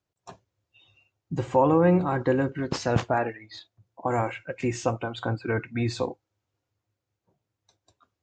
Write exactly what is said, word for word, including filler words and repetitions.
The following are deliberate self-parodies, or are at least sometimes considered to be so.